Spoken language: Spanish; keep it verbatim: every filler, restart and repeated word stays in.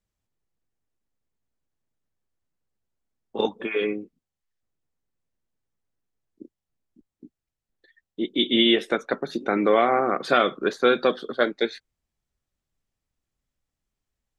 Ok. Y, y, y estás capacitando a, o sea, esto de tops, o sea, entonces,